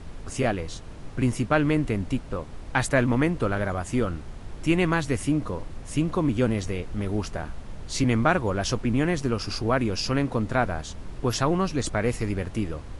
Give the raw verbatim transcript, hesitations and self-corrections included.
sociales, principalmente en TikTok. Hasta el momento la grabación tiene más de cinco millones de me gusta. Sin embargo, las opiniones de los usuarios son encontradas, pues a unos les parece divertido,